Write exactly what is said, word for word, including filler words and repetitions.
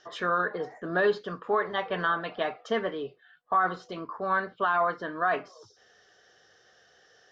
Agriculture is the most important economic activity, harvesting corn, flowers, and rice.